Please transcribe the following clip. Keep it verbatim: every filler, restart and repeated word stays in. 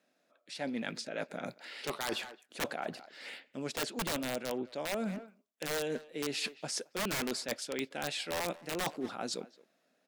semmi nem szerepel. Csak ágy. Csak ágy. Na most ez ugyanarra utal, és az önálló szexualitásra, de lakóházon.